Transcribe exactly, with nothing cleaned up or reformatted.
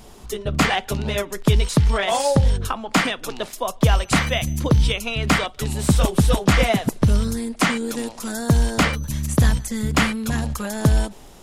in the Black American Express. Oh. I'm a pimp, what the fuck y'all expect? Put your hands up, this is so, so dead. Roll into the club, stop to get my grub.